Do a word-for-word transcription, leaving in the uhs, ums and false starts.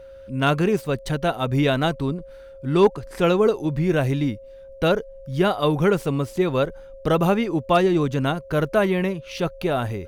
नागरी स्वच्छता अभियानातून लोक चळवळ उभी राहिली तर या अवघड समस्येवर प्रभावी उपाययोजना करता येणे शक्य आहे.